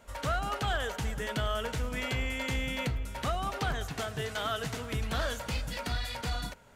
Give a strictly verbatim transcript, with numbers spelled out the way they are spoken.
ओ मस्ती दे नाल तू भी ओ मस्तां दे नाल तू भी मस्ती